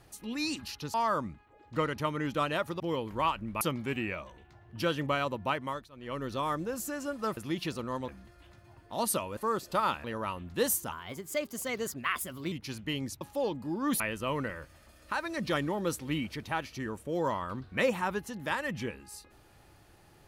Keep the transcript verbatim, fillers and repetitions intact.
leech to arm. Go to Toma News dot net for the boiled rotten by some video. Judging by all the bite marks on the owner's arm, this isn't the leeches are normal. Also, the first time around this size, it's safe to say this massive leech is being full gruesome by his owner. Having a ginormous leech attached to your forearm may have its advantages.